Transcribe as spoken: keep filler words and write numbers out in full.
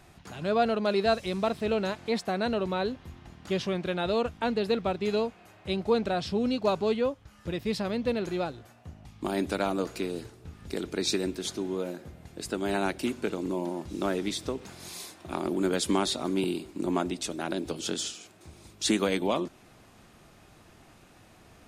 La nueva normalidad en Barcelona es tan anormal que su entrenador, antes del partido, encuentra su único apoyo precisamente en el rival. Me he enterado que, que el presidente estuvo esta mañana aquí, pero no, no he visto. Uh, una vez más, a mí no me han dicho nada, entonces sigo igual.